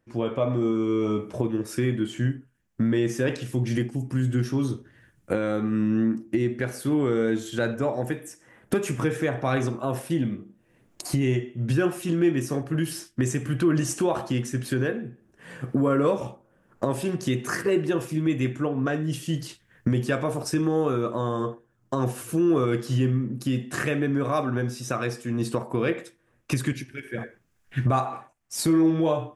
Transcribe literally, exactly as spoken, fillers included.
Je pourrais pas me prononcer dessus, mais c'est vrai qu'il faut que je découvre plus de choses. Euh, et perso, euh, j'adore. En fait, toi, tu préfères par exemple un film qui est bien filmé mais sans plus, mais c'est plutôt l'histoire qui est exceptionnelle, ou alors un film qui est très bien filmé, des plans magnifiques, mais qui a pas forcément euh, un, un fond euh, qui est, qui est très mémorable, même si ça reste une histoire correcte. Qu'est-ce que tu préfères? Bah, selon moi.